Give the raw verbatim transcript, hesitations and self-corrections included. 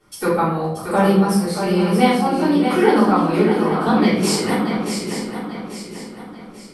日とかもかかりますしね、本当に来るのかも夜のか分かんないですしね。